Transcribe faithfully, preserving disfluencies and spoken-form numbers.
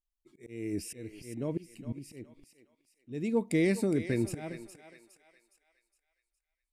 eh, Sergenovic dice, le digo que eso de pensar